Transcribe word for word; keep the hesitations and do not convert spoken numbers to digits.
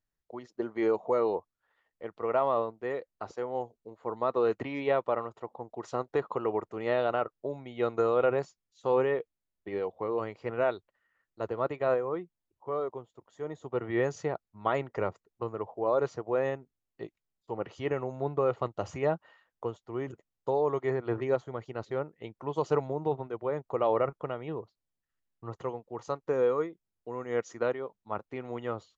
Quiz del videojuego, el programa donde hacemos un formato de trivia para nuestros concursantes con la oportunidad de ganar un millón de dólares sobre videojuegos en general. La temática de hoy, juego de construcción y supervivencia Minecraft, donde los jugadores se pueden eh, sumergir en un mundo de fantasía, construir todo lo que les diga su imaginación e incluso hacer mundos donde pueden colaborar con amigos. Nuestro concursante de hoy, un universitario, Martín Muñoz.